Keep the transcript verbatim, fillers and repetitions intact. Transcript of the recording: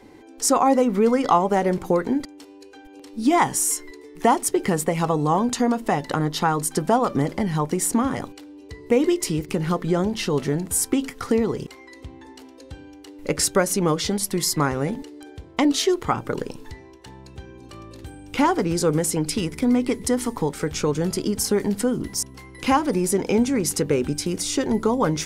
So are they really all that important? Yes, that's because they have a long-term effect on a child's development and healthy smile. Baby teeth can help young children speak clearly, express emotions through smiling, and chew properly. Cavities or missing teeth can make it difficult for children to eat certain foods. Cavities and injuries to baby teeth shouldn't go untreated.